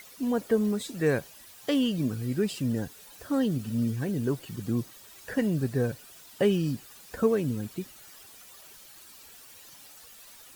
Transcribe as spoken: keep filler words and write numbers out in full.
ꯃꯇꯝ ꯑꯁꯤꯗ ꯑꯩꯒꯤ ꯃꯍꯩꯔꯣꯏꯁꯤꯡꯅ ꯊꯥꯏꯅꯒꯤꯅꯤ ꯍꯥꯏꯅ ꯂꯧꯈꯤꯕꯗꯨ ꯈꯟꯕꯗ ꯑꯩ ꯊꯋꯥꯏ ꯅꯨꯡꯉꯥꯏꯇꯦ꯫